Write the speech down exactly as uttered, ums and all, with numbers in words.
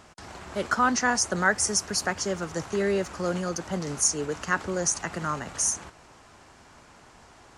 It contrasts the Marxist perspective of the theory of colonial dependency with capitalist economics.